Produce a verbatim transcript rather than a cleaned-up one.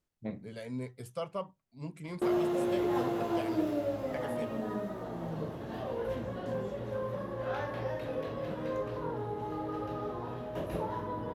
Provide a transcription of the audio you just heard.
مم. لان ستارت اب ممكن ينفع بيزنس تاني لو انت بتعمل حاجه فين.